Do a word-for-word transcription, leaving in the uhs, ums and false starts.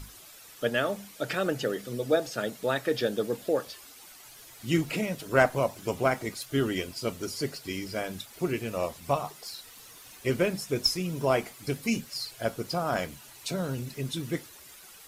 But now, a commentary from the website Black Agenda Report. You can't wrap up the Black experience of the sixties and put it in a box. Events that seemed like defeats at the time turned into victories.